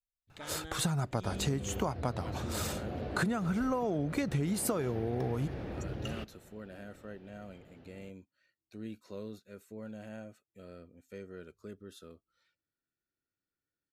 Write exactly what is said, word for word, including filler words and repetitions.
부산 앞바다, 제주도 앞바다 그냥 흘러오게 돼 있어요.